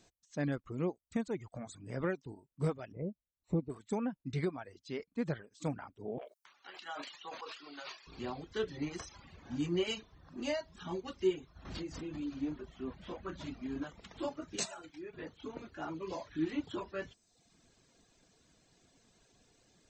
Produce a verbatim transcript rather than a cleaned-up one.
Sana Puru, Tenso Yukons never do Gobale, Fudu Zona, Digamare, Titter Sonado. Yauter race, Yine, yet Hangote, this will be you, but so Sopa Jibuna, Sopa Tia, you bet so Campbell, really Sopa.